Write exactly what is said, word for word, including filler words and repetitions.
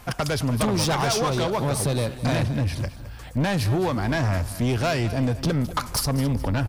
قداش من توجع شويه وسلام. ناج هو معناها في غايه ان تلم اقصى ما يمكن